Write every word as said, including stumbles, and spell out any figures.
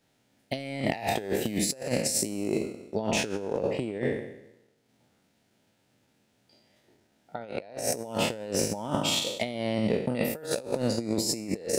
And after a few seconds, the launcher will appear. Alright guys, the launcher has launched, and when it first opens, we will see this.